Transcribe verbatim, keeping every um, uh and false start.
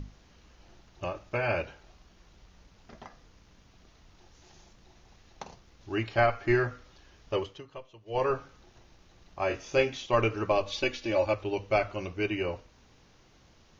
Not bad. Recap here. That was two cups of water. I think started at about sixty. I'll have to look back on the video.